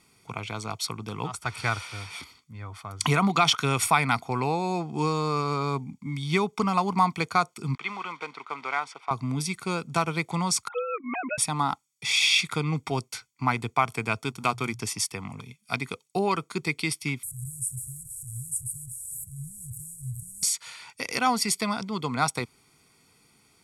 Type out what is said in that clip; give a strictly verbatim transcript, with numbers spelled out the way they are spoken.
încurajează absolut deloc. Asta chiar că e o fază. Eram o gașcă faină acolo. Eu până la urmă am plecat, în primul rând, pentru că îmi doream să fac muzică, dar recunosc că mi-am dat seama și că nu pot mai departe de atât datorită sistemului. Adică oricâte chestii... Era un sistem... Nu, domnule, asta e...